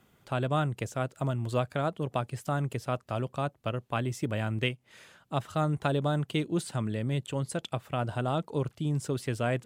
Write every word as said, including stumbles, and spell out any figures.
तालिबान के साथ अमन मुज़ाकरात और पाकिस्तान के साथ ताल्लुकात पर पॉलिसी बयान दे। अफ़गान तालिबान के उस हमले में चौंसठ अफराद हलाक और तीन सौ से ज़ायद